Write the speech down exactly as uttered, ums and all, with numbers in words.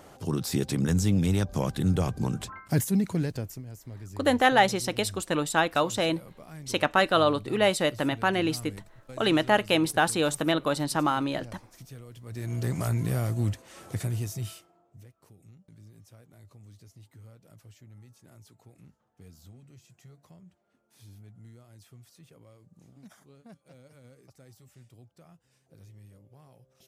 produziert im Lenzing Mediaport in Dortmund. Kuten tällaisissa keskusteluissa aika usein, sekä paikalla ollut yleisö että me panelistit, olimme tärkeimmistä asioista melkoisen samaa mieltä. Mit Mühe eins fünfzig, aber äh, äh, ist gleich so viel Druck da, dass ich mir hier, wow.